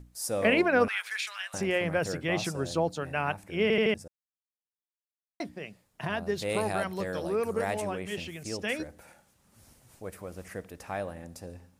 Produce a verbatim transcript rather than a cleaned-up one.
So, and even though the official N C A A investigation results are not in, I think had this uh, program looked a little like bit more like Michigan State, trip, which was a trip to Thailand to